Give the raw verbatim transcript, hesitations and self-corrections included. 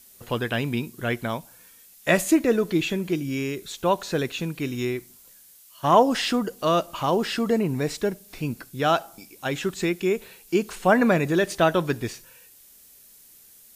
for the time being right now, asset allocation के लिए, stock selection के लिए, how should how should an investor think, या I should say कि एक fund manager, let's start of with this,